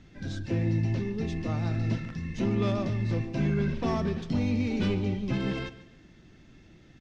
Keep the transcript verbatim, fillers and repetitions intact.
Stay foolish by true love's a few and far between.